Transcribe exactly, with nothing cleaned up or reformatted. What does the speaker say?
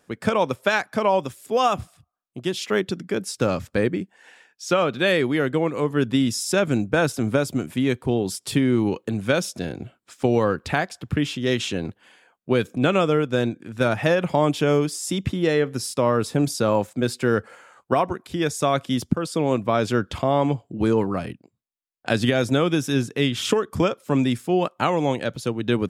We cut all the fat, cut all the fluff, and get straight to the good stuff, baby. So today we are going over the seven best investment vehicles to invest in for tax depreciation with none other than the head honcho C P A of the stars himself, Mister Robert Kiyosaki's personal advisor, Tom Wheelwright. As you guys know, this is a short clip from the full hour-long episode we did with